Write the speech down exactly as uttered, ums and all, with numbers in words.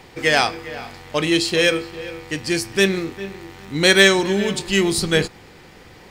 गया और ये शेर कि जिस दिन मेरे उरूज की उसने